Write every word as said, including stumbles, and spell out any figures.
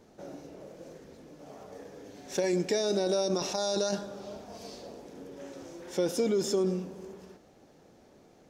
فإن كان لا محالة فثلث